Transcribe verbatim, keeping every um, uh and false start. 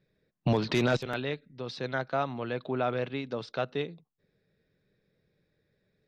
Multinazionalek dozenaka molekula berri dauzkate.